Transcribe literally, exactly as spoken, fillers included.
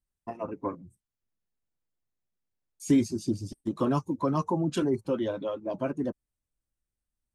No lo recuerdo. Sí, sí, sí, sí, sí. Conozco, conozco mucho la historia, la, la parte de la